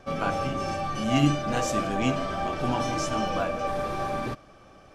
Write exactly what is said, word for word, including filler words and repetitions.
papi, yi na Sévérine, ma comment on s'en bat.